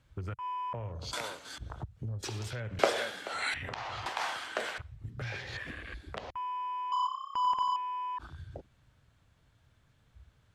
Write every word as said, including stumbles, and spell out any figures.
Is that pause? You know, see what's happening. We back.